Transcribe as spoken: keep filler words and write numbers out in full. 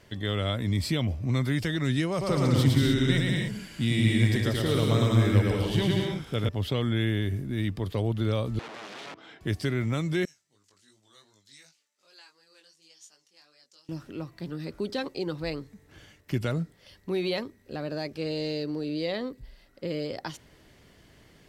Que ahora iniciamos una entrevista que nos lleva hasta el municipio de Belén y en este caso de la mano de la oposición, la responsable de, y portavoz de la de Esther Hernández. Por el Partido Popular, buenos días. Hola, muy buenos días, Santiago, y a todos los, los que nos escuchan y nos ven. ¿Qué tal? Muy bien, la verdad que muy bien. Eh, hasta